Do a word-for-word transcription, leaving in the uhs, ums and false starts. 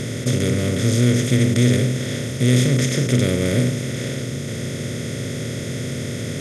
hızlı öfkenin biri. Yaşım küçüktü daha bayağı.